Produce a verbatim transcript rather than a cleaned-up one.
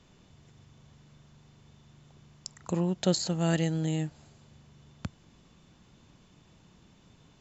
круто сваренные